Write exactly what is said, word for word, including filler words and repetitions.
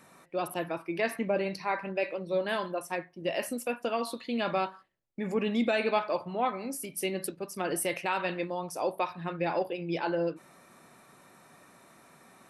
du hast halt was gegessen über den Tag hinweg und so, ne, um das halt diese Essensreste rauszukriegen, aber mir wurde nie beigebracht, auch morgens die Zähne zu putzen, weil ist ja klar, wenn wir morgens aufwachen, haben wir auch irgendwie alle